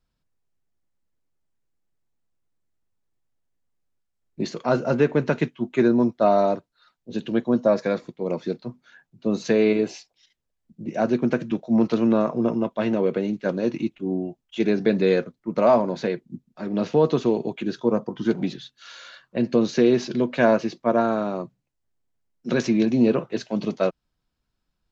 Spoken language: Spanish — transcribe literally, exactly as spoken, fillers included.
Listo. Haz, haz de cuenta que tú quieres montar, no sé, tú me comentabas que eras fotógrafo, ¿cierto? Entonces, di- haz de cuenta que tú montas una, una, una página web en internet y tú quieres vender tu trabajo, no sé, algunas fotos o, o quieres cobrar por tus servicios. Entonces, lo que haces para recibir el dinero es contratar